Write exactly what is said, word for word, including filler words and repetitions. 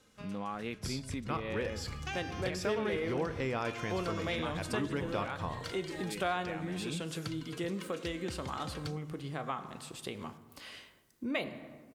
No a jej princíp not je... risk. Men, men Accelerate your A I transformation at Rubrik dot com. Et, en større analyse, sådan så vi igen får dækket så meget som muligt på de her varmvandssystemer. Men